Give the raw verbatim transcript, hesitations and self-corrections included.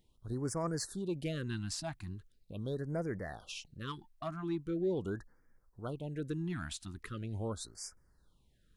But he was on his feet again in a second and made another dash, now utterly bewildered, right under the nearest of the coming horses.